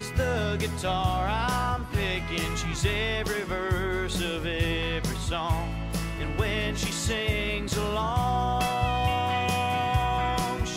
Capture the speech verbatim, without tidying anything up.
The guitar I'm picking, she's every verse of every song, and when she sings along,